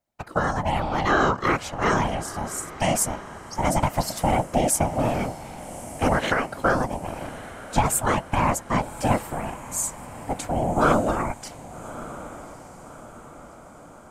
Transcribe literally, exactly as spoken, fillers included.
Equality, when all actuality is just decent. So there's a difference between a decent man and a high quality man. Just like there's a difference between Walmart